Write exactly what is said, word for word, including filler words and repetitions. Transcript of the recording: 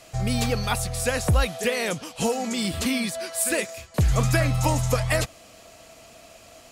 Me and my success, like damn, homie, he's sick. I'm thankful for every